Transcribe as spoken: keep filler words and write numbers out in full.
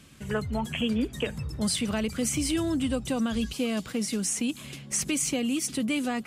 Développement clinique. On suivra les précisions du docteur Marie-Pierre Préziossi, spécialiste des vagues